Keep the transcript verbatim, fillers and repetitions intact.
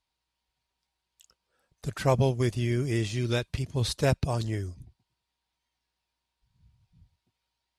The trouble with you is you let people step on you.